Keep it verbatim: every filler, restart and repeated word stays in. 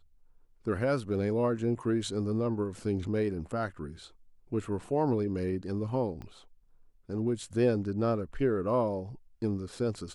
There has been a large increase in the number of things made in factories, which were formerly made in the homes, and which then did not appear at all in the census